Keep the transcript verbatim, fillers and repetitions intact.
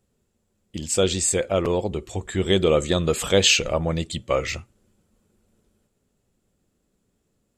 Il s'agissait alors de procurer de la viande fraîche à mon équipage.